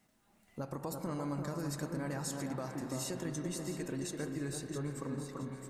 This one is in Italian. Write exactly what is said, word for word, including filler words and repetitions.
La proposta non ha mancato di scatenare aspri dibattiti sia tra i giuristi che tra gli esperti del settore informatico.